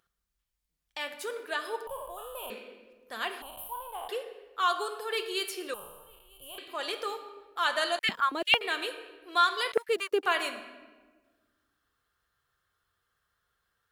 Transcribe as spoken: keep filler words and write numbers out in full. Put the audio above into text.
একজন গ্রাহক বললেন তার হেডফোনে নাকি আগুন ধরে গিয়েছিল। এর ফলে তো আদালতে আমাদের নামে মামলা ঠুকে দিতে পারেন।